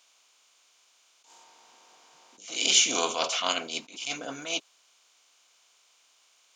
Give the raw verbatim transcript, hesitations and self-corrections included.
The issue of autonomy became a major